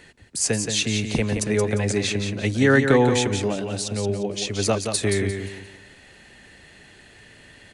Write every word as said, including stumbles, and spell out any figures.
since she came into the organisation a year ago. She was letting us know what she was up to.